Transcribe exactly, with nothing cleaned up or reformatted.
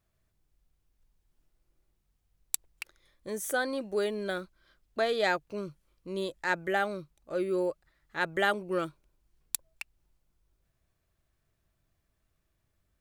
Nsani buenna kpéyakun ni ablamu oyo ablagblan.